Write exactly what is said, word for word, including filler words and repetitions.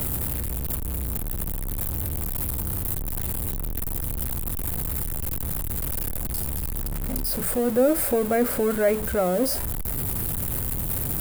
So for the four by four right cross,